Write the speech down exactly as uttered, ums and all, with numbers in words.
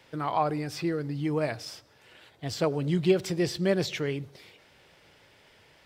in our audience here in the U S And so when you give to this ministry,